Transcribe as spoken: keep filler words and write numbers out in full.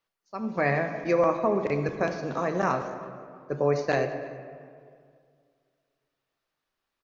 "Somewhere you are holding the person I love," the boy said.